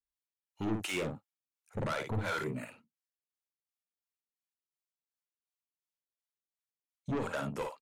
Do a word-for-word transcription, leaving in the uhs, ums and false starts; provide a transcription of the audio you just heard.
Lukija Raiku Höyrinen. Johdanto.